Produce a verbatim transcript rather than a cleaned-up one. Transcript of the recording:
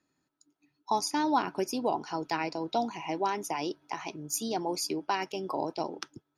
學生話佢知皇后大道東係喺灣仔，但係唔知有冇小巴經嗰度